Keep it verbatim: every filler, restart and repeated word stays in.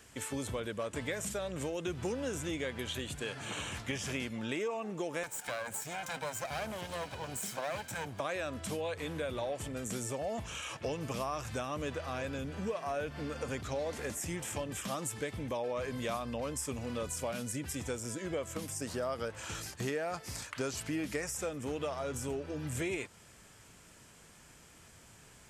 Die Fußballdebatte. Gestern wurde Bundesliga-Geschichte geschrieben. Leon Goretzka erzielte das hundertzweite Bayern-Tor in der laufenden Saison und brach damit einen uralten Rekord, erzielt von Franz Beckenbauer im Jahr neunzehnhundertzweiundsiebzig. Das ist über fünfzig Jahre her. Das Spiel gestern wurde also umweht.